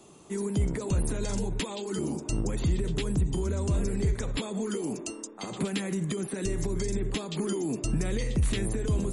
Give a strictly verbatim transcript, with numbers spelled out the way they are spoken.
Uniga wa Salamu Paulo washire bondi bola wano neka Pablo hapa nali John Salevo bene Pablo nale sensero